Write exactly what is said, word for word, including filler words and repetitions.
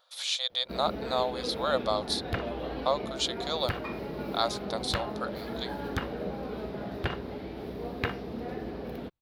She did not know his whereabouts. How could she kill him? Asked Denzel pertinently.